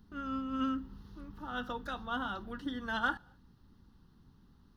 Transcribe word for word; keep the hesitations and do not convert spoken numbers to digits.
อืมพาเขากลับมาหากูทีนะ